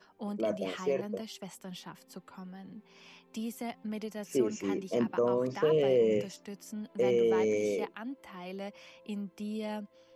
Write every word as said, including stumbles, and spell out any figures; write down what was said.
und in die heilende Schwesternschaft zu kommen. Diese Meditation sí, sí. kann dich Entonces, aber auch dabei unterstützen, wenn eh, du weibliche Anteile in dir